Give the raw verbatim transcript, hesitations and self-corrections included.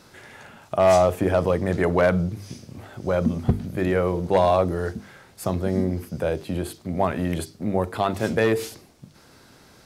Uh, if you have like maybe a web web video blog or something that you just want, you just more content based,